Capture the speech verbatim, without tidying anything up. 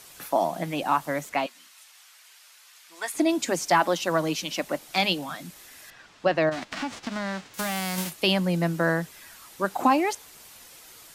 full in the author's guidance. Listening to establish a relationship with anyone, whether a customer, friend, family member, requires